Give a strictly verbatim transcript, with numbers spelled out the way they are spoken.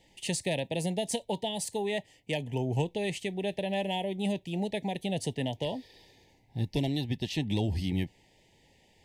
české reprezentace. Otázkou je, jak dlouho to ještě bude trenér národního týmu, tak Martine, co ty na to? Je to na mě zbytečně dlouhý. Mě